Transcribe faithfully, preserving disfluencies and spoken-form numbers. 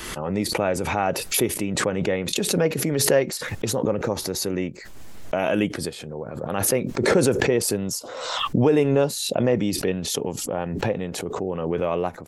And these players have had fifteen, twenty games just to make a few mistakes. It's not going to cost us a league Uh, a league position or whatever. And I think because of Pearson's willingness, and maybe he's been sort of um, painted into a corner with our lack of